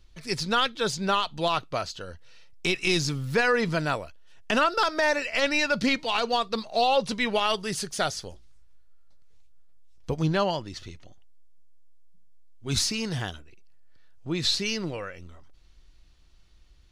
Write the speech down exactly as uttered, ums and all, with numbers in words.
It's not just not blockbuster. It is very vanilla. And I'm not mad at any of the people. I want them all to be wildly successful. But we know all these people. We've seen Hannity. We've seen Laura Ingraham.